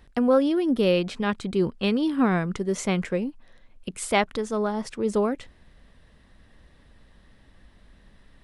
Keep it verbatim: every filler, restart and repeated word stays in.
And will you engage not to do any harm to the sentry, except as a last resort?